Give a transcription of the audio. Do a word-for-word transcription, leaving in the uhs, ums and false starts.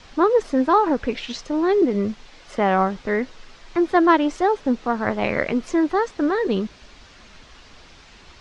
"Mamma sends all her pictures to London," said Arthur, "and somebody sells them for her there, and sends us the money."